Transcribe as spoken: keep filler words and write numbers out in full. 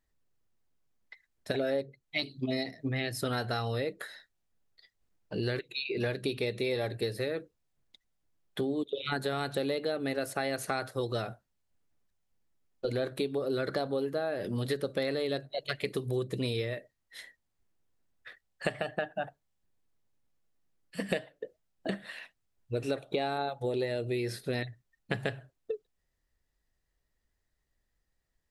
चलो एक एक मैं मैं सुनाता हूँ एक। लड़की लड़की कहती है लड़के से, तू जहाँ जहाँ चलेगा मेरा साया साथ होगा। तो लड़की बो, लड़का बोलता है, मुझे तो पहले ही लगता था कि तू भूतनी है। मतलब क्या बोले अभी इसमें।